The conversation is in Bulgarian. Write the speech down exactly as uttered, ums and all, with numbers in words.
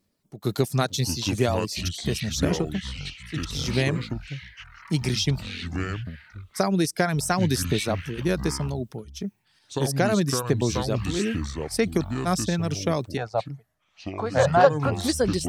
по какъв начин по си живял и всички тези неща, защото всички живеем и грешим. Само да изкараме само десетте заповеди, а те са много повече. Да изкараме десетте Божи заповеди, всеки от нас е нарушавал тия заповеди. Какви са